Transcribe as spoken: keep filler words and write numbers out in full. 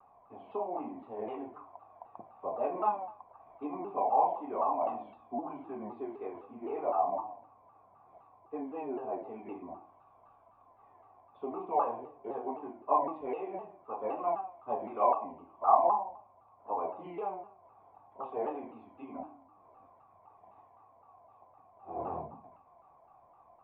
så i tale for Danmark inden for Roskilde Omegns Udstykningsselskabs ideelle rammer. Den ved har I tildelt mig. Så nu står jeg øh, undskyld, om i tale for Danmark har vi op i rammer og værdier og særlige discipliner.